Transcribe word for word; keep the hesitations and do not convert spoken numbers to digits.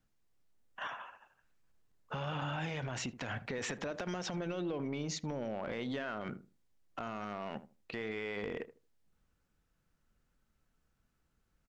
Ay, Amasita, que se trata más o menos lo mismo. Ella, ah, que